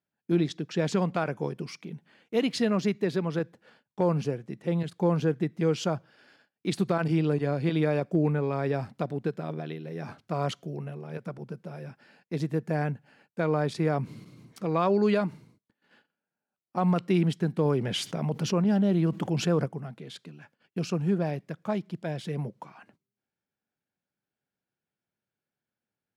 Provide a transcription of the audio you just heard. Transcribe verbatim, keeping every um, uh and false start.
ylistyksiä, se on tarkoituskin. Erikseen on sitten semmoiset konsertit, hengelliset konsertit, joissa istutaan hiljaa, hiljaa ja kuunnellaan ja taputetaan välillä ja taas kuunnellaan ja taputetaan ja esitetään tällaisia lauluja ammatti-ihmisten toimesta, mutta se on ihan eri juttu kuin seurakunnan keskellä, jos on hyvä, että kaikki pääsee mukaan.